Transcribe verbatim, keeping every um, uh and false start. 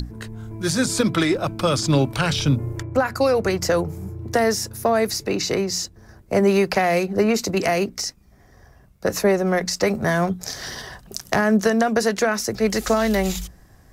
This is simply a personal passion. Black oil beetle. There's five species in the U K. There used to be eight, but three of them are extinct now. And the numbers are drastically declining.